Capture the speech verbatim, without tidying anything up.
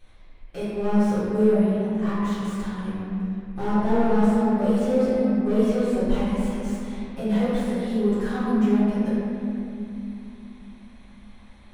It was a weary and anxious time, while Bellerophon waited and waited for Pegasus in hopes that he would come and drink at the